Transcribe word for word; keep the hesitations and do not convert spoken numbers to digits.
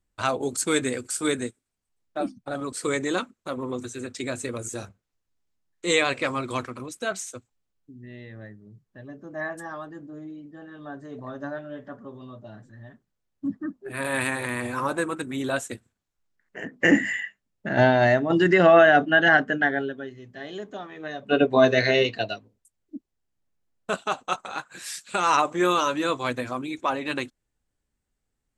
হ্যাঁ, ওক ছুঁয়ে দে, ওক ছুঁয়ে দে। তারপর আমি ওক ছুঁয়ে দিলাম, তারপর বলতেছে যে ঠিক আছে এবার যা। এই আর কি আমার ঘটনা, বুঝতে পারছো? জি ভাই জি। তাহলে তো দেখা যায় আমাদের দুইজনের মাঝে ভয় দেখানোর একটা প্রবণতা আছে, হ্যাঁ। হ্যাঁ হ্যাঁ হ্যাঁ, আমাদের মধ্যে মিল আছে। আহ, এমন যদি হয় আপনারে হাতের নাগালে পাইছি, তাইলে তো আমি ভাই আপনারে ভয় দেখাই কাঁদাবো। আমিও আমিও ভয় দেখাবো, আমি কি পারি না নাকি?